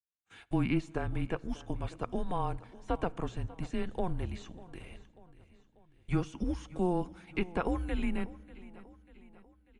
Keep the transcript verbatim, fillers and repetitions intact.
voi estää meitä uskomasta omaan sataprosenttiseen onnellisuuteen. Jos uskoo, että onnellinen